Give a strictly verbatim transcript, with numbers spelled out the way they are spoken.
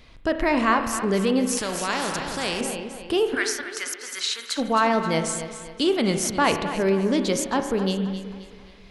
But perhaps living in so wild a place gave her some disposition to wildness, even in spite of her religious upbringing.